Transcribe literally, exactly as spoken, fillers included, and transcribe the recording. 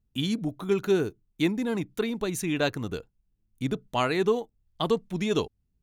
ഈ ബുക്കുകൾക്ക് എന്തിനാണ് ഇത്രയും പൈസ ഈടാക്കുന്നത്? ഇത് പഴയതോ അതോ പുതിയതോ?